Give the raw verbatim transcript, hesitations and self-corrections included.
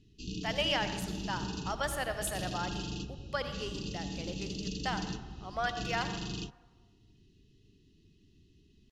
ತಲೆಯಾಡಿಸುತ್ತಾ ಅವಸರವಸರವಾಗಿ ಉಪ್ಪರಿಗೆಯಿಂದ ಕೆಳಗಿಳಿಯುತ್ತಾ, ಅಮಾತ್ಯ